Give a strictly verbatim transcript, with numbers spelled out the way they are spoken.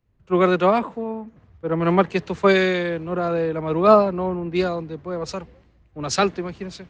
otro lugar de trabajo, pero menos mal que esto fue en hora de la madrugada, no en un día donde puede pasar un asalto, imagínense.